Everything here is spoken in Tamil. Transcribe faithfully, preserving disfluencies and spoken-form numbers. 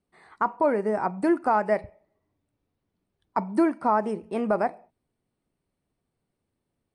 அப்பொழுது அப்துல் காதர் அப்துல் காதிர் என்பவர்